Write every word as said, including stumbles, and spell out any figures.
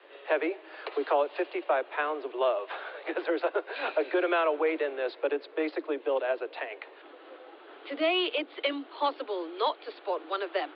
heavy. We call it fifty-five pounds of love because there's a, a good amount of weight in this, but it's basically built as a tank. Today, it's impossible not to spot one of them.